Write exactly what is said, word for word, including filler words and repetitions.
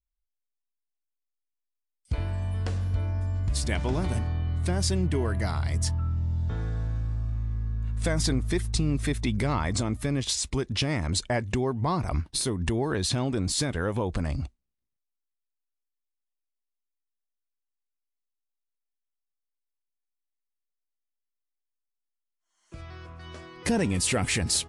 Step eleven. Fasten door guides. Fasten fifteen fifty guides on finished split jambs at door bottom so door is held in center of opening. Cutting instructions.